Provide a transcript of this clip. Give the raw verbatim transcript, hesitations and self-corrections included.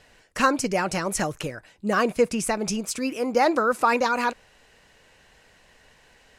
Come to Downtown's Healthcare, nine fifty seventeenth Street in Denver. Find out how to